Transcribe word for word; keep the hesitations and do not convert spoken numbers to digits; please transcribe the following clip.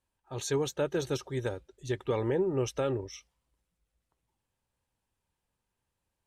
El seu estat és descuidat i actualment no està en ús.